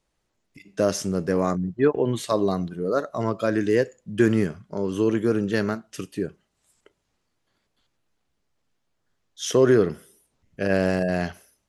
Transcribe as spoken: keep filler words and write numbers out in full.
iddiasında devam ediyor. Onu sallandırıyorlar ama Galile'ye dönüyor. O zoru görünce hemen tırtıyor. Soruyorum. Ee,